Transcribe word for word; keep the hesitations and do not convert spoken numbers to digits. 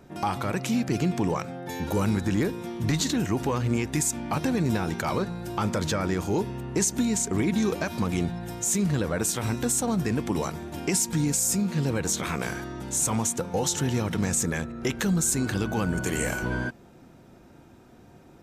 ආකාර කිහිපයකින් පුළුවන්. ගුවන් විදුලිය, ඩිජිටල් රූපවාහිනියේ තිස් අටවැනි නාලිකාව, අන්තර්ජාලය හෝ S B S radio app මගින් සිංහල වැඩසටහනට සවන් දෙන්න පුළුවන්. එස් බී එස් සිංහල වැඩසටහන සමස්ත ඕස්ට්‍රේලියාවටම ඇසෙන එකම සිංහල ගුවන් විදුලිය.